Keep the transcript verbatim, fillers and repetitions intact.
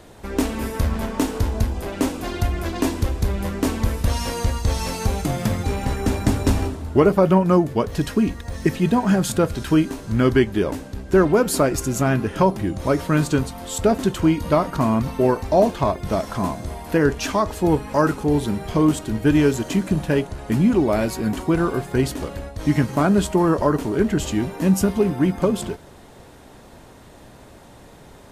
What if I don't know what to tweet? If you don't have stuff to tweet, no big deal. There are websites designed to help you, like for instance, stuff to tweet dot com or alltalk dot com. They are chock full of articles and posts and videos that you can take and utilize in Twitter or Facebook. You can find the story or article that interests you and simply repost it.